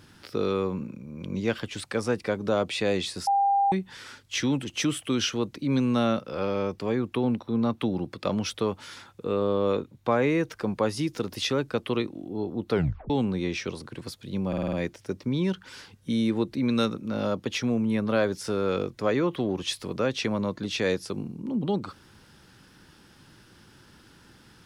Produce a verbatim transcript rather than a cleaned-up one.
я хочу сказать, когда общаешься с чувствуешь вот именно э, твою тонкую натуру, потому что э, поэт, композитор — это человек, который утонченно, я еще раз говорю, воспринимает этот мир. И вот именно э, почему мне нравится твое творчество, да, чем оно отличается, ну, много